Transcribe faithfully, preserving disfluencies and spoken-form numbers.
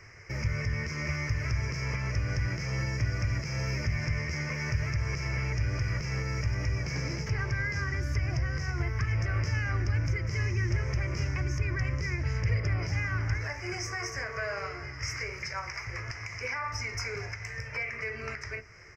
It helps you to get in the mood when